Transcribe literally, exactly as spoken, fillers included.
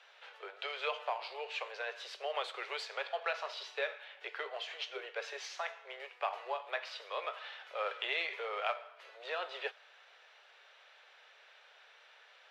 deux heures par jour sur mes investissements. Moi, ce que je veux, c'est mettre en place un système et que ensuite je dois y passer cinq minutes par mois maximum euh, et euh, à bien diversifier.